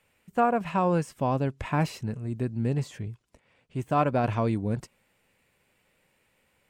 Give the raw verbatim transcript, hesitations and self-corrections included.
He thought of how his father passionately did ministry. He thought about how he went